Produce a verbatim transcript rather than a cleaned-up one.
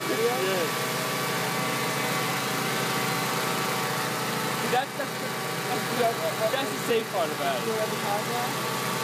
Yeah. That's, that's, that's, that's the safe part about it.